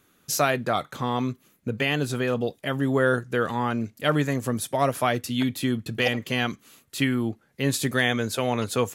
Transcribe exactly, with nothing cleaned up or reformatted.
side dot com. The band is available everywhere. They're on everything from Spotify to YouTube to Bandcamp to Instagram and so on and so forth.